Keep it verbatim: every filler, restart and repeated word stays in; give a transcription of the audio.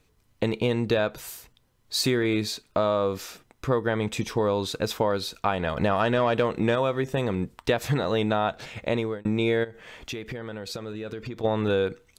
an in-depth series of programming tutorials as far as I know. Now, I know I don't know everything. I'm definitely not anywhere near Jay Pearman or some of the other people on the